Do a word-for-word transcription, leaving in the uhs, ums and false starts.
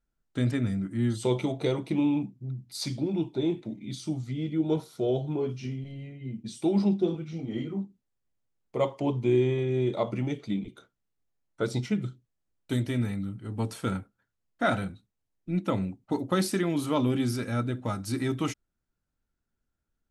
Tô entendendo. E Só que eu quero que no segundo tempo isso vire uma forma de estou juntando dinheiro para poder abrir minha clínica. Faz sentido? tô entendendo. Eu boto fé. Cara, então, qu- quais seriam os valores eh, adequados? Eu tô